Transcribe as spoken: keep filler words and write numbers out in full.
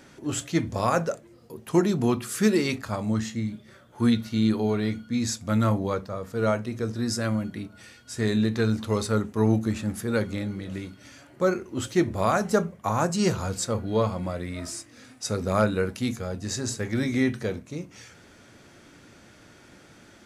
उसके बाद थोड़ी बहुत फिर एक खामोशी हुई थी और एक पीस बना हुआ था। फिर आर्टिकल तीन सौ सत्तर से लिटिल थोड़ा सा प्रोवोकेशन फिर अगेन मिली। पर उसके बाद जब आज ये हादसा हुआ हमारी इस सरदार लड़की का, जिसे सेग्रीगेट करके